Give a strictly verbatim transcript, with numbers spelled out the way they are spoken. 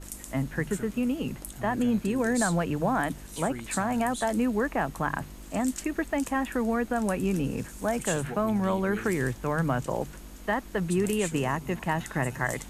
and purchases you need. That means you earn on what you want, like trying out that new workout class, and two percent cash rewards on what you need, like a foam roller for your sore muscles. That's the beauty of the Active Cash credit card.